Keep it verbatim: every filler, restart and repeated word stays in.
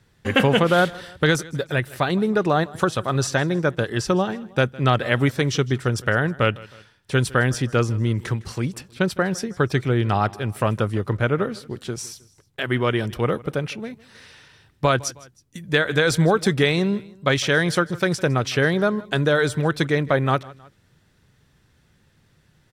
grateful for that, because like finding that line, first off, understanding that there is a line, that not everything should be transparent, but transparency doesn't mean complete transparency, particularly not in front of your competitors, which is everybody on Twitter potentially. But there, there's more to gain by sharing certain things than not sharing them, and there is more to gain by not